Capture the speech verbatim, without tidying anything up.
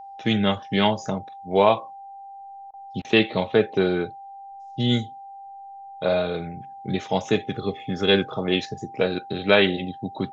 peu une influence, un pouvoir qui fait qu'en fait, euh, si euh, les Français peut-être refuseraient de travailler jusqu'à cet âge-là et du coup